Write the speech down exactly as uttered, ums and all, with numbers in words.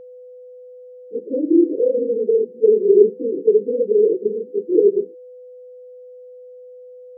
According to organization, the